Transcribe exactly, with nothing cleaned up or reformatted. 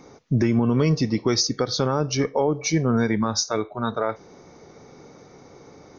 Dei monumenti di questi personaggi oggi non è rimasta alcuna traccia.